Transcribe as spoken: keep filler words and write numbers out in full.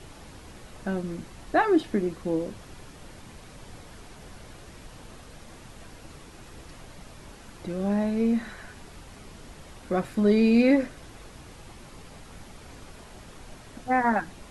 Um, that was pretty cool. Do I roughly? Yeah.